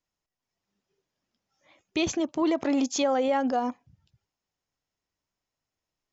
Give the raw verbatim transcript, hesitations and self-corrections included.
песня пуля пролетела и ага